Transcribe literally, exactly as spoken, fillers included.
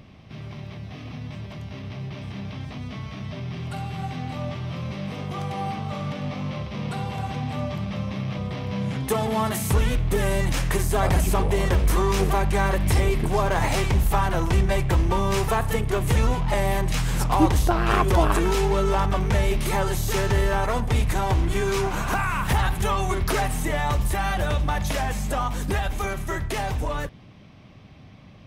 Don't wanna sleep in, cause I got something to prove. I gotta take what I hate and finally make a move. I think of you and all the shit you don't do. Well, I'ma make hella sure that I don't become you. I have no regrets, yeah, I'll tie up my chest. I'll never forget what